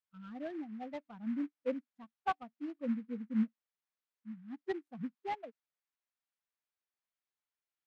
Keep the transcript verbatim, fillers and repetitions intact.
ആരോ ഞങ്ങളുടെ പറമ്പിൽ ഒരു ചത്ത പട്ടിയെ കൊണ്ടിട്ടിരിക്കുന്നു. നാറ്റം സഹിക്കാൻ വയ്യ.